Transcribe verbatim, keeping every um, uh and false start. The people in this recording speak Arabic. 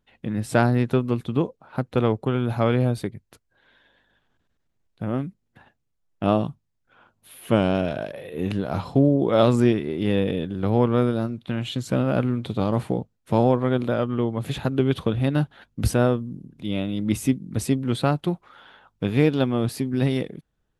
ان الساعة دي تفضل تدق حتى لو كل اللي حواليها سكت. تمام. اه. فالاخوه قصدي ي- اللي هو الولد اللي عنده اتنين وعشرين سنة ده قال له انت تعرفه؟ فهو الراجل ده قال له مفيش حد بيدخل هنا بسبب، يعني بيسيب بسيب له ساعته غير لما بسيب لي هي